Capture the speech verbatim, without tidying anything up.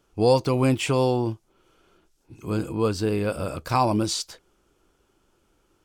Walter Winchell was a, a, a columnist.